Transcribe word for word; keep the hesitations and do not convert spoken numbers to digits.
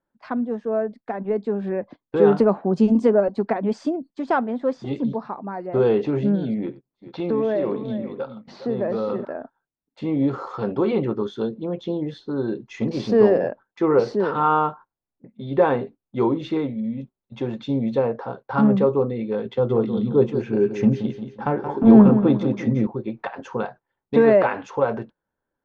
他们就说感觉就是、啊、就是这个虎鲸这个就感觉心就像别人说心情不好嘛，人对就是抑郁、嗯、金鱼是有抑郁的，是的、那个、是的。金鱼很多研究都是因为金鱼是群体性动物，就是它一旦有一些鱼就是金鱼在它它们叫做那个、嗯、叫做一个就是群体，它有可能会这个群体会给赶出来、嗯、那个赶出来的